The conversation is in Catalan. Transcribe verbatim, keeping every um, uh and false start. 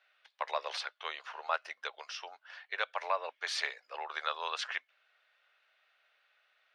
Parlar del sector informàtic de consum era parlar del P C, de l'ordinador d'escriptori.